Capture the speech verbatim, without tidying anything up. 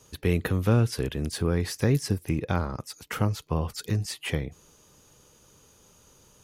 is being converted into a state-of-the-art transport interchange.